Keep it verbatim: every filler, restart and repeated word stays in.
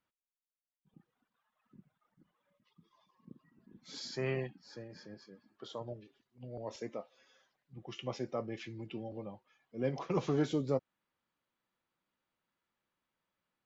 Sim, sim, sim, sim. O pessoal não, não aceita, não costuma aceitar bem filme muito longo, não. Eu lembro quando eu fui ver Senhor dos Anéis.